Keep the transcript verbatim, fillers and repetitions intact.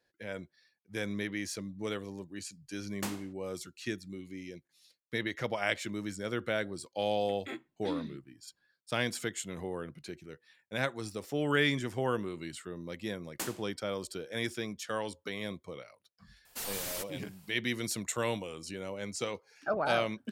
and then maybe some whatever the recent Disney movie was or kids movie, and maybe a couple action movies. And the other bag was all horror movies, science fiction and horror in particular. And that was the full range of horror movies, from again like triple A titles to anything Charles Band put out, you know, and maybe even some Tromas, you know. And so, oh, wow. um,